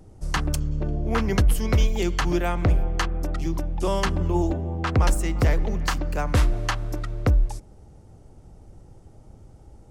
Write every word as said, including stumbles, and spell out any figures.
When him to me, you could have me. You don't know. Message I would